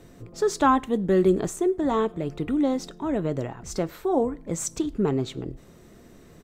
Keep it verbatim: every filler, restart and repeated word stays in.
So start with building a simple app like to-do list or a weather app. Step four is state management.